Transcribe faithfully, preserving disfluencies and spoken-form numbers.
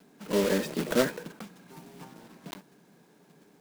O S D card,